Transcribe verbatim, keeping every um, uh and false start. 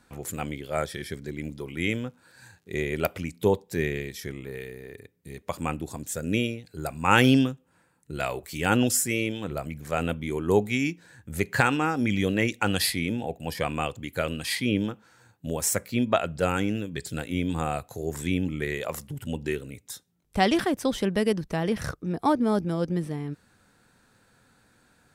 באופנה מהירה שיש הבדלים גדולים, לפליטות של פחמן דו-חמצני, למים, לאוקיינוסים, למגוון הביולוגי, וכמה מיליוני אנשים, או כמו שאמרת, בעיקר נשים, מועסקים בה עדיין בתנאים הקרובים לעבדות מודרנית. תהליך הייצור של בגד הוא תהליך מאוד מאוד מאוד מזהם.